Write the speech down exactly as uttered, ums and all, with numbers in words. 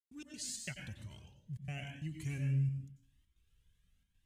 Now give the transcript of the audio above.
really skeptical that you can